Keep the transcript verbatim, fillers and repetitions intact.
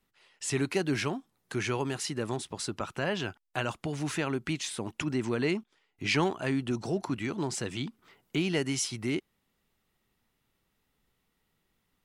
C'est le cas de Jean, que je remercie d'avance pour ce partage. Alors pour vous faire le pitch sans tout dévoiler, Jean a eu de gros coups durs dans sa vie et il a décidé